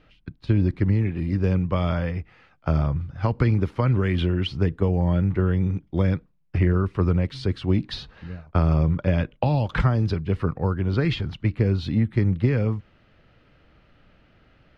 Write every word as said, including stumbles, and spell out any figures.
to the community than by um, helping the fundraisers that go on during Lent here for the next six weeks yeah. um, at all kinds of different organizations, because you can give